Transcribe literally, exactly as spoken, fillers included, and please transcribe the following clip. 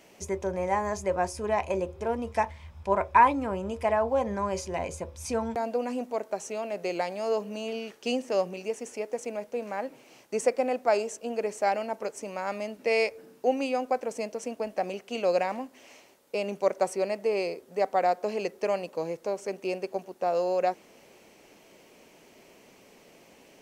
de toneladas de basura electrónica por año, y Nicaragua no es la excepción. Dando unas importaciones del año dos mil quince o dos mil diecisiete, si no estoy mal, dice que en el país ingresaron aproximadamente un millón cuatrocientos cincuenta mil kilogramos en importaciones de, de aparatos electrónicos. Esto se entiende computadoras.